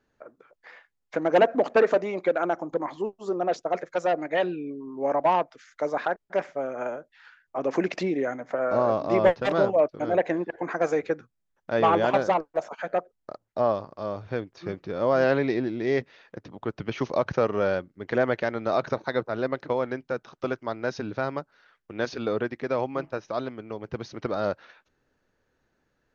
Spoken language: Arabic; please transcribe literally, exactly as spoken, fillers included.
في مجالات مختلفه دي. يمكن انا كنت محظوظ ان انا اشتغلت في كذا مجال ورا بعض في كذا حاجه، فاضافوا لي كتير يعني. فدي اه اه تمام برضه اتمنى تمام لك ان انت تكون حاجه زي كده مع ايوه يعني المحافظه على صحتك. اه اه فهمت فهمت هو يعني ال- ال- الايه انت كنت بشوف اكتر آه، من كلامك يعني ان اكتر حاجه بتعلمك هو ان انت تختلط مع الناس اللي فاهمه والناس اللي اوريدي كده هم انت هتتعلم منهم، انت بس بتبقى